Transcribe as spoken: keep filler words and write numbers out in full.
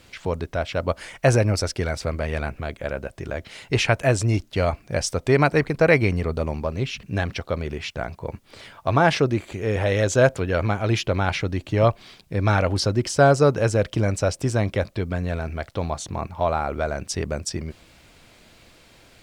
fordításába. ezernyolcszázkilencvenben jelent meg eredetileg. És hát ez nyitja ezt a témát, egyébként a regényirodalomban is, nem csak a mi listánkon. A második helyezett, vagy a lista másodikja már a huszadik század, ezerkilencszáztizenkettőben jelent meg Thomas Mann Halál Velencében című